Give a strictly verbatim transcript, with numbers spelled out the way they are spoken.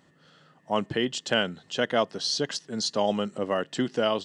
On page ten, check out the sixth installment of our two thousand